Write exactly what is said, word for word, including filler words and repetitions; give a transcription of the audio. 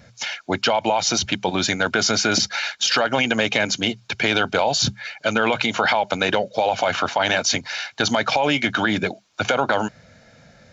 with job losses, people losing their businesses, struggling to make ends meet, to pay their bills, and they're looking for help and they don't qualify for financing. Does my colleague agree that the federal government